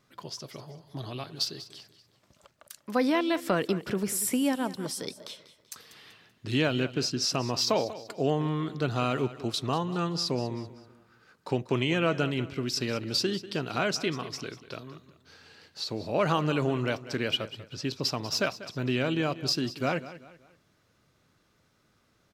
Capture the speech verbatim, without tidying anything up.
det kostar för att ha, man har livemusik. Vad gäller för improviserad musik? Det gäller precis samma sak. Om den här upphovsmannen som komponerar den improviserade musiken är STIM-ansluten, så har han eller hon rätt till ersättning precis på samma sätt. Men det gäller ju att musikverk